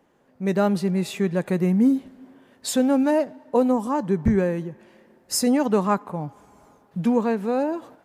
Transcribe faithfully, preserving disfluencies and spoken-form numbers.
Mesdames et messieurs de l'Académie, se nommait Honorat de Bueil, seigneur de Racan, doux rêveur,